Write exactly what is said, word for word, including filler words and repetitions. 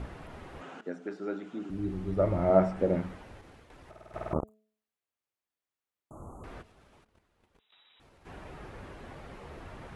que as pessoas adquiriram de usar máscara.